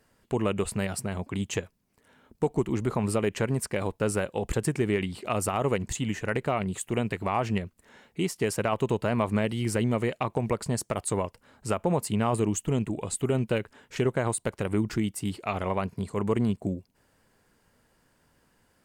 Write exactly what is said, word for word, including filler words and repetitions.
podle dost nejasného klíče. Pokud už bychom vzali Černického teze o přecitlivělých a zároveň příliš radikálních studentech vážně, jistě se dá toto téma v médiích zajímavě a komplexně zpracovat za pomocí názorů studentů a studentek, širokého spektra vyučujících a relevantních odborníků.